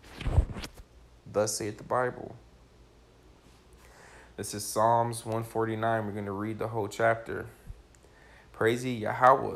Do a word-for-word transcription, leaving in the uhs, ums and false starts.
Thus saith the Bible. This is Psalms one forty-nine. We're going to read the whole chapter. Praise ye Yahweh.